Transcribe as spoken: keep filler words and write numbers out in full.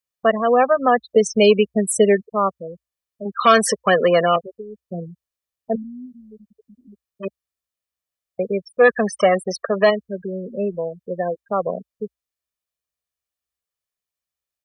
But however much this may be considered proper, and consequently an obligation, if circumstances prevent her being able, without trouble, to